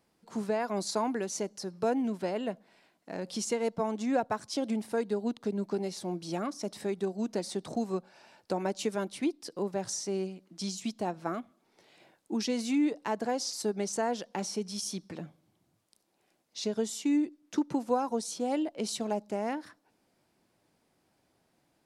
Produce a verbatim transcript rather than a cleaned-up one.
découvert ensemble cette bonne nouvelle euh, qui s'est répandue à partir d'une feuille de route que nous connaissons bien. Cette feuille de route, elle se trouve dans Matthieu vingt-huit, au verset dix-huit à vingt, où Jésus adresse ce message à ses disciples. « J'ai reçu tout pouvoir au ciel et sur la terre.